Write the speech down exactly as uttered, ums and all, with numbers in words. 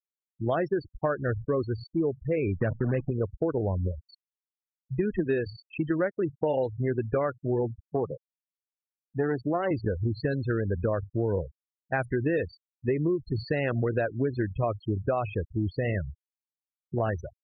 Liza's partner throws a steel page after making a portal on this. Due to this, she directly falls near the Dark World portal. There is Liza, who sends her in the Dark World. After this, they move to Sam, where that wizard talks with Dasha through Sam. Liza: